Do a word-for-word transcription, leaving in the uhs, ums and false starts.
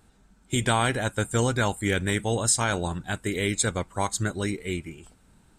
He died at the Philadelphia Naval Asylum at the age of approximately eighty.